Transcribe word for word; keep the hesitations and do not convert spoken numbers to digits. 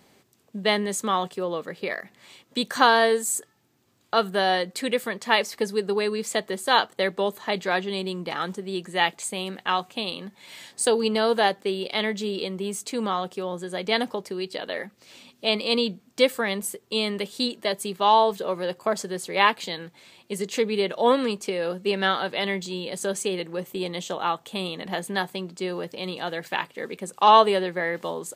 than this molecule over here. Because of the two different types, because with the way we've set this up, they're both hydrogenating down to the exact same alkane. So we know that the energy in these two molecules is identical to each other. And any difference in the heat that's evolved over the course of this reaction is attributed only to the amount of energy associated with the initial alkane. It has nothing to do with any other factor, because all the other variables